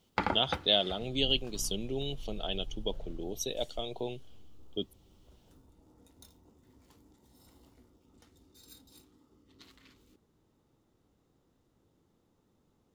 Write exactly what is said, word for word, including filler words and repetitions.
Nach der langwierigen Gesundung von einer Tuberkulose-Erkrankung